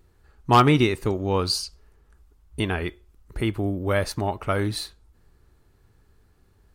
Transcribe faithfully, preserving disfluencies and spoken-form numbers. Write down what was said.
My immediate thought was, you know, people wear smart clothes.